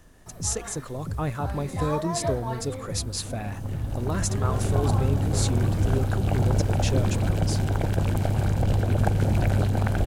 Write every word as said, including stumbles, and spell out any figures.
At six o'clock I had my third instalment of Christmas fare, the last mouthfuls being consumed to the accompaniment of church bells.